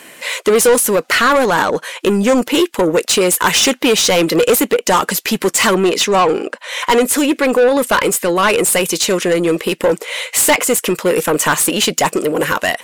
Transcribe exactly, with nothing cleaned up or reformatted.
There is also a parallel in young people, which is I should be ashamed and it is a bit dark because people tell me it's wrong. And until you bring all of that into the light and say to children and young people, sex is completely fantastic, you should definitely want to have it.